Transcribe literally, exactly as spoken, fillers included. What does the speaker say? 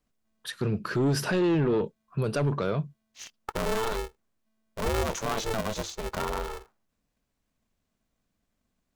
혹시 그럼 그 스타일로 한번 짜볼까요? 그러면 너무 좋아하신다고 하셨으니까